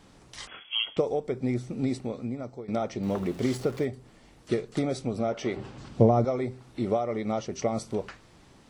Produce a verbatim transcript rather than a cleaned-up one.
To opet nis, nismo ni na koji način mogli pristati, jer time smo znači lagali i varali naše članstvo